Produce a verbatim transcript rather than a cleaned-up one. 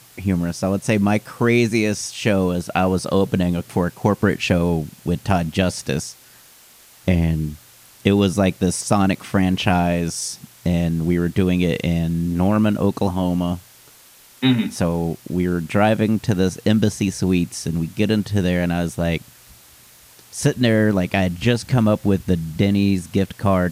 humorous. I would say my craziest show is I was opening for a corporate show with Todd Justice, and it was like this Sonic franchise, and we were doing it in Norman, Oklahoma. Mm-hmm. So we were driving to this Embassy Suites, and we get into there, and I was like, sitting there, like I had just come up with the Denny's gift card